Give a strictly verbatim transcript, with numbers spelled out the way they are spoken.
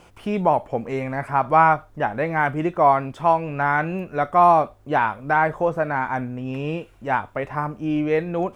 พี่บอกผมเองนะครับว่าอยากได้งานพิธีกรช่องนั้นแล้วก็อยากได้โฆษณาอันนี้อยากไปทำอีเวนต์นู้น